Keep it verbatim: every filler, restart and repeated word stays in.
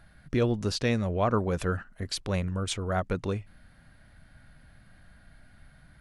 be able to stay in the water with her," explained Mercer rapidly.